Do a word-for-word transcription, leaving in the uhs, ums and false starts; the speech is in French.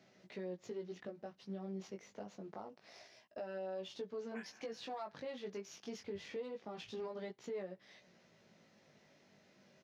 Donc, euh, tu sais, les villes comme Perpignan, Nice, et cetera, ça me parle. Euh, je te poserai une petite question après, je vais t'expliquer ce que je fais. Enfin, je te demanderai, tu sais, euh,